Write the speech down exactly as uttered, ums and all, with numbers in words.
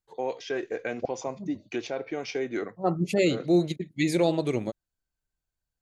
O şey en pasant değil. Geçer piyon şey diyorum. Ha, bu şey, Ee, bu gidip vezir olma durumu.